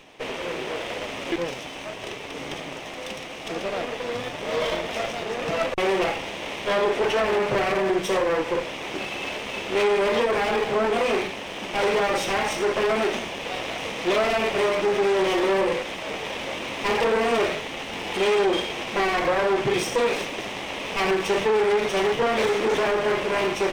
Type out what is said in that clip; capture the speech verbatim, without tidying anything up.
కుట్రను ప్రారంభించేవాళ్ళు నేను వెళ్ళి రాలిపోయి ఐదారు షాట్స్ పెట్టాలని లేవని ప్రయత్నించిన లేవు. అంతలోనే నేను మా బాబు పిలిస్తే ఆయన చెప్పి చనిపోయిన ఎందుకు బాధపడుతున్నాను చెప్పి